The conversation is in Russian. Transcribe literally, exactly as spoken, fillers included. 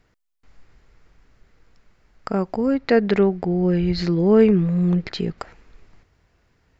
какой то другой злой мультик